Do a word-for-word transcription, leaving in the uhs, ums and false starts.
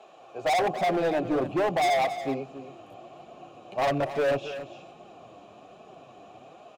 is I will come in and do a gill biopsy on the fish